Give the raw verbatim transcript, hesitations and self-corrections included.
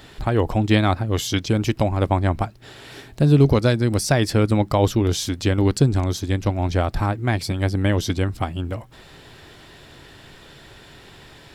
他有空间啊，他有时间去动他的方向盘。但是如果在这个赛车这么高速的时间，如果正常的时间状况下，他 Max 应该是没有时间反应的、哦。